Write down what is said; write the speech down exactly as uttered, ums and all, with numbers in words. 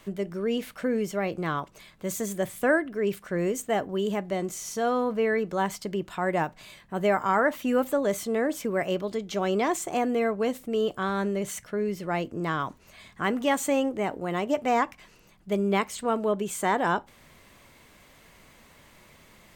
the grief cruise right now. This is the third grief cruise that we have been so very blessed to be part of. Now, there are a few of the listeners who were able to join us, and they're with me on this cruise right now. I'm guessing that when I get back, the next one will be set up.